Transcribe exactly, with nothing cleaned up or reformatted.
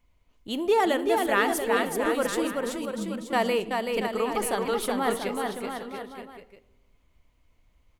இந்தியால இருந்து France France ஒரு வருஷம் ஒரு வருஷம் இருந்தாலே எனக்கு ரொம்ப சந்தோஷமா இருக்கு.